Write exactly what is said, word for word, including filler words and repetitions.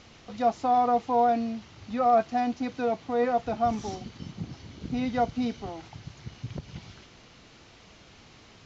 You're sorrowful and you are attentive to the prayer of the humble. Hear your people.